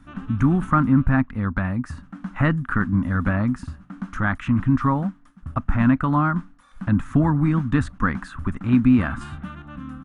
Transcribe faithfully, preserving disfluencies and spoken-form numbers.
dual front impact airbags, head curtain airbags, traction control, a panic alarm, and four-wheel disc brakes with A B S.